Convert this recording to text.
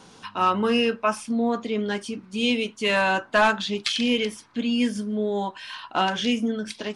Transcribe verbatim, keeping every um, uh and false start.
Мы посмотрим на тип девять также через призму жизненных стратегий.